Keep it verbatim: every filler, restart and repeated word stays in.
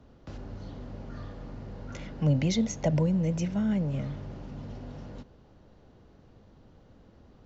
мы бежим с тобой на диване